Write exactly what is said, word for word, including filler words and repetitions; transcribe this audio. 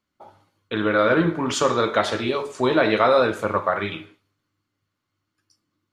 El verdadero impulsor del caserío fue la llegada del ferrocarril.